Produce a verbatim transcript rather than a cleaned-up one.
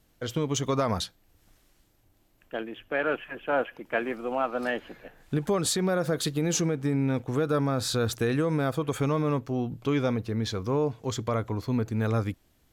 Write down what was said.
Ευχαριστούμε που είσαι κοντά μας. Καλησπέρα σε εσάς και καλή εβδομάδα να έχετε. Λοιπόν, σήμερα θα ξεκινήσουμε την κουβέντα μας, Στέλιο, με αυτό το φαινόμενο που το είδαμε και εμείς εδώ, όσοι παρακολουθούμε την ελλαδική